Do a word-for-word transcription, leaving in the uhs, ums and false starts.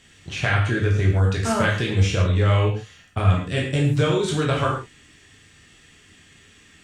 chapter that they weren't expecting, oh. Michelle Yeoh. Um, and, and those were the heart